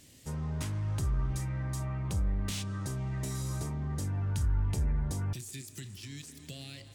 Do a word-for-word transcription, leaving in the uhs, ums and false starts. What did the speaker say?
This is produced by